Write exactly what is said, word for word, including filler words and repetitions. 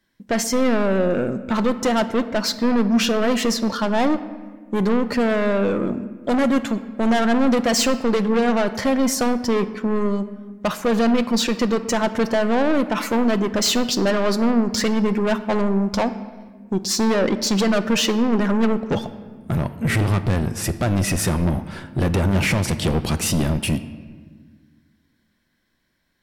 passer euh, par d'autres thérapeutes parce que le bouche-oreille fait son travail. Et donc, euh, on a de tout. On a vraiment des patients qui ont des douleurs très récentes et qui ont parfois jamais consulté d'autres thérapeutes avant. Et parfois, on a des patients qui, malheureusement, ont traîné des douleurs pendant longtemps et qui, euh, et qui viennent un peu chez nous en dernier recours. Alors, je le rappelle, c'est pas nécessairement la dernière chance, la chiropraxie. Hein. Tu